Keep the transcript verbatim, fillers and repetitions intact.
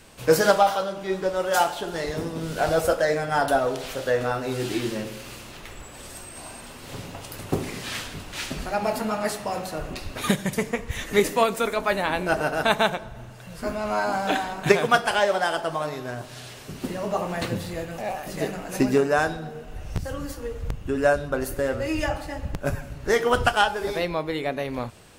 Kasi napapanood ko yung gano'ng reaction eh, yung ano sa tenga nga daw, sa tenga ang init-init. Salamat sa mga sponsor. May sponsor ka pa niyan. Sa mga... Hindi, kumanta kayo, nakakatama kanina. Hindi ako baka may si ano. Si, ano, ano si Julian. Julian Ballester. Naiiyak siya. Hindi, kumanta ka. Kantahin mo, Billy, kantahin mo.